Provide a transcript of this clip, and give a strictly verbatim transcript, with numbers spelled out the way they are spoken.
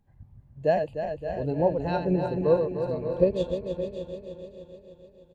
Dead. Well, then what would happen is the boat was going to pitch.